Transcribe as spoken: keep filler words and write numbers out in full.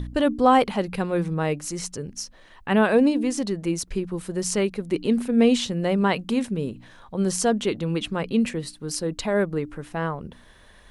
But a blight had come over my existence, and I only visited these people for the sake of the information they might give me on the subject in which my interest was so terribly profound.